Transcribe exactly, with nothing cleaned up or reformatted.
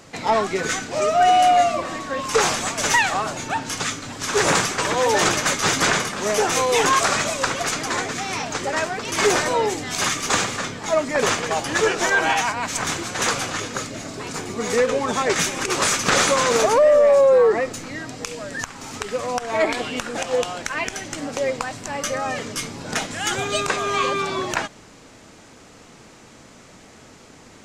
I don't get it. Oh. I don't get it. From Dearborn Heights. That's all the right? Is it all right? I lived in the very west side. They're all in the east side.